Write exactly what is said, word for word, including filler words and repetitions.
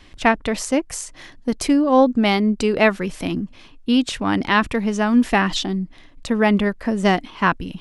Chapter six. The two old men do everything, each one after his own fashion, to render Cosette happy.